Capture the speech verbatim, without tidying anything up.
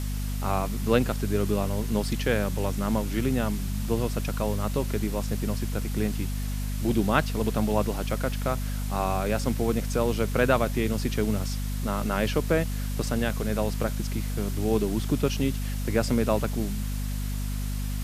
A Lenka vtedy robila nosiče a bola známa v Žiline a dlho sa čakalo na to, kedy vlastne tí nosička tí klienti budú mať, lebo tam bola dlhá čakačka a ja som pôvodne chcel, že predávať tie nosiče u nás na, na e-shope, to sa nejako nedalo z praktických dôvodov uskutočniť, tak ja som jej dal takú